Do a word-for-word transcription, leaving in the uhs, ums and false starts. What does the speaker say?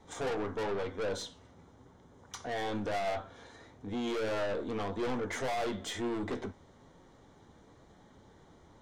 forward bow like this. And uh, the uh, you know the owner tried to get the